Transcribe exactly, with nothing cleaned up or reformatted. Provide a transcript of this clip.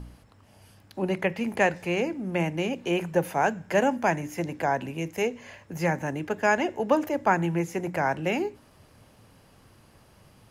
उन्हें कटिंग करके मैंने एक दफ़ा गर्म पानी से निकाल लिए थे। ज़्यादा नहीं पकाने, उबलते पानी में से निकाल लें।